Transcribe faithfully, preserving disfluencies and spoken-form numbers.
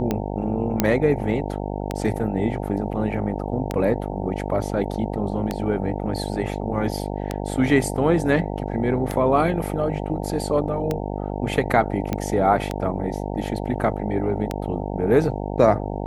um mega evento sertanejo, fazer um planejamento completo. Vou te passar aqui, tem os nomes do evento, umas, sugest... umas sugestões, né? Que primeiro eu vou falar e no final de tudo você só dá um, um check-up aí, o que, que você acha e tal. Mas deixa eu explicar primeiro o evento todo, beleza? Tá.